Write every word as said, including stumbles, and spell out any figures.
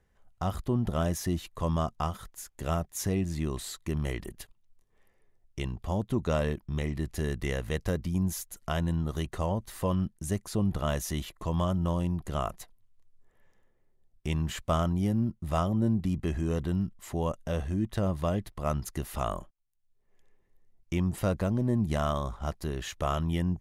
achtunddreißig Komma acht Grad Celsius gemeldet. In Portugal meldete der Wetterdienst einen Rekord von sechsunddreißig Komma neun Grad. In Spanien warnen die Behörden vor erhöhter Waldbrandgefahr. Im vergangenen Jahr hatte Spanien